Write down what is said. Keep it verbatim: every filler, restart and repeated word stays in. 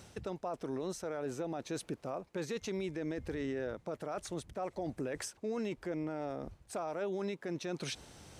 În patru luni să realizăm acest spital, pe zece mii de metri pătrați, un spital complex, unic în țară, unic în centru